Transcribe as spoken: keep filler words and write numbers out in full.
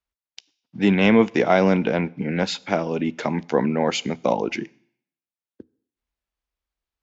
The name of the island and municipality come from Norse mythology.